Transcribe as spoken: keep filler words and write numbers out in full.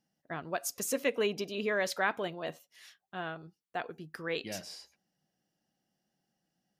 around what specifically did you hear us grappling with, um, that would be great. Yes.